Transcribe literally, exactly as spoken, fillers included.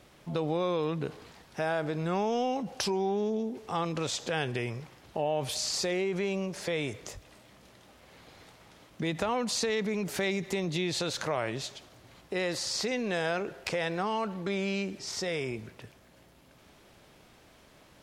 the world have no true understanding of saving faith. Without saving faith in Jesus Christ, a sinner cannot be saved.